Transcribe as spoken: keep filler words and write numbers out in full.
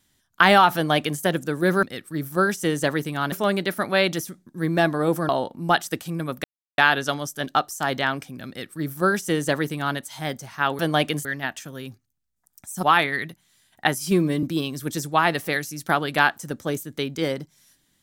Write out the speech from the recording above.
I often, like, instead of the river, it reverses everything on it flowing a different way. Just remember over how much the kingdom of God is almost an upside-down kingdom. It reverses everything on its head to how, and like, we're naturally so wired as human beings, which is why the Pharisees probably got to the place that they did.